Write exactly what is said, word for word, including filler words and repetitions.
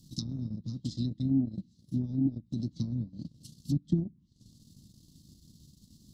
था पिछले टाइम में, जो मैंने आपको दिखाया है बच्चों।